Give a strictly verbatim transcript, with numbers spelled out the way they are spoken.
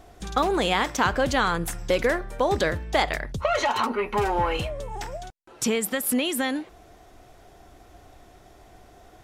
Only at Taco John's. Bigger, bolder, better. Who's a hungry boy? 'Tis the sneezin'.